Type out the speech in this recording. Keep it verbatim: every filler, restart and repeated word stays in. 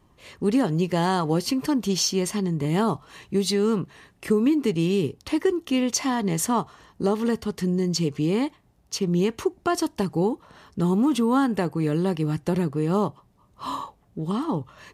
우리 언니가 워싱턴 디씨에 사는데요. 요즘 교민들이 퇴근길 차 안에서 러브레터 듣는 재미에, 재미에 푹 빠졌다고 너무 좋아한다고 연락이 왔더라고요. 와우,